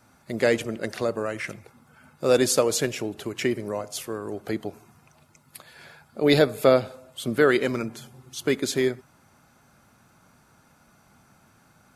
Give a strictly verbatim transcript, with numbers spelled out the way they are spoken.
engagement and collaboration. That is so essential to achieving rights for all people. We have uh, some very eminent speakers here.